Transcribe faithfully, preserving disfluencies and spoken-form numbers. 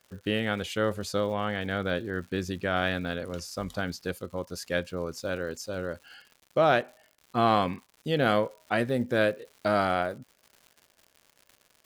being on the show for so long. I know that you're a busy guy and that it was sometimes difficult to schedule, et cetera, et cetera. But, um, you know, I think that uh,